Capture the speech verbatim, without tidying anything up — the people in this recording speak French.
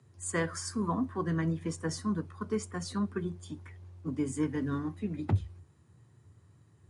sert souvent pour des manifestations de protestation politique ou des événements publics.